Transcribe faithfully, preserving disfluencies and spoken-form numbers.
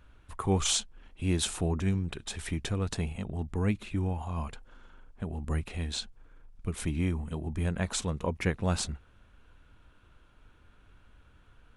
Of course, he is foredoomed to futility. It will break your heart. It will break his. But for you, it will be an excellent object lesson.